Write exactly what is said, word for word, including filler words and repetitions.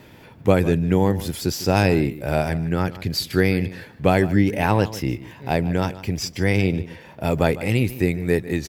by the norms of society. Uh, I'm not constrained by reality. I'm not constrained uh, by anything that is